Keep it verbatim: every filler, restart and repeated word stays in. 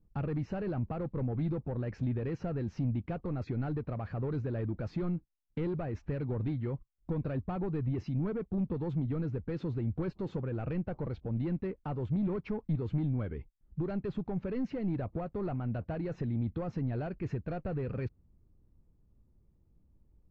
a revisar el amparo promovido por la exlideresa del Sindicato Nacional de Trabajadores de la Educación, Elba Ester Gordillo, contra el pago de diecinueve punto dos millones de pesos de impuestos sobre la renta correspondiente a dos mil ocho y dos mil nueve. Durante su conferencia en Irapuato, la mandataria se limitó a señalar que se trata de